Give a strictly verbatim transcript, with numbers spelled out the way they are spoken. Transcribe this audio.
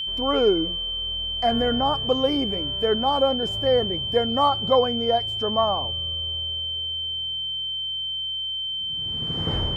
through and they're not believing, they're not understanding, they're not going the extra mile.